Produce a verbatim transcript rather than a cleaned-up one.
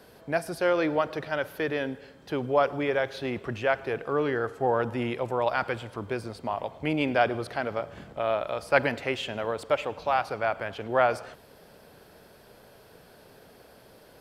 necessarily want to kind of fit in to what we had actually projected earlier for the overall App Engine for Business model, meaning that it was kind of a, a, a segmentation or a special class of App Engine, whereas